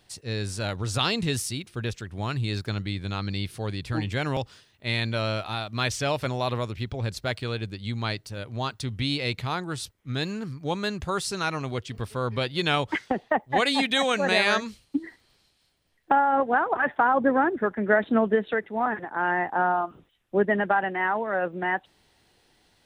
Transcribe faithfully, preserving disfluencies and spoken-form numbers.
has uh, resigned his seat for District one. He is going to be the nominee for the Attorney General. And uh, uh, myself and a lot of other people had speculated that you might uh, want to be a congressman, woman, person. I don't know what you prefer, but, you know, what are you doing, ma'am? Uh, well, I filed to run for Congressional District one. I um, within about an hour of Matt's